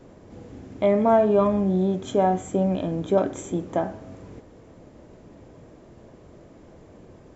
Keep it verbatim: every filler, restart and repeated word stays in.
Emma Yong Yee Chia Hsing and George Sita